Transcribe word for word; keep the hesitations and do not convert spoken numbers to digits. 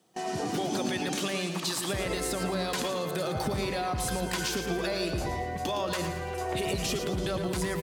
Woke up in the plane, we just landed somewhere above the equator. I'm smoking triple A, ballin', hitting triple doubles every